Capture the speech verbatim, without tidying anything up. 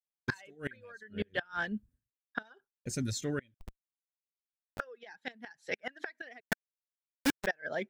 I pre-ordered New Dawn. Huh? I said the story. Oh yeah, fantastic, and the fact that it had better, like